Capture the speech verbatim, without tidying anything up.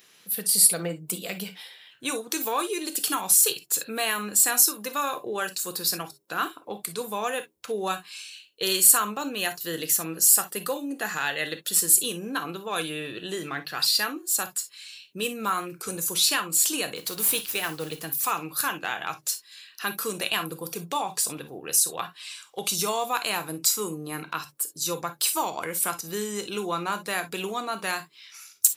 för att syssla med deg? Jo, det var ju lite knasigt, men sen så, det var år tjugohundraåtta och då var det på, i samband med att vi liksom satte igång det här, eller precis innan, då var ju Lehman-kraschen, så att min man kunde få tjänstledigt och då fick vi ändå en liten fallskärm där att han kunde ändå gå tillbaka om det vore så. Och jag var även tvungen att jobba kvar för att vi lånade, belånade